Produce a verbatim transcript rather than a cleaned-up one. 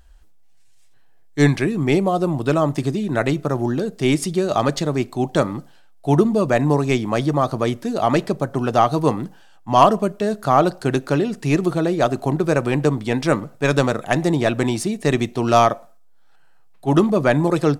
இன்று மே மாதம் முதலாம் திகதி நடைபெறவுள்ள தேசிய அமைச்சரவை கூட்டம் குடும்ப வன்முறையை மையமாக வைத்து அமைக்கப்பட்டுள்ளதாகவும் மாறுபட்ட காலக்கெடுக்களில் தீர்வுகளை அது கொண்டுவர வேண்டும் என்றும் பிரதமர் ஆந்தனி அல்பனீசி தெரிவித்துள்ளார். குடும்ப வன்முறைகள்